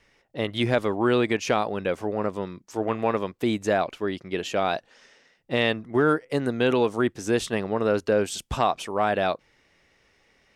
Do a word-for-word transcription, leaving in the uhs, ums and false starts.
and you have a really good shot window for one of them, for when one of them feeds out to where you can get a shot. And we're in the middle of repositioning, and one of those does just pops right out.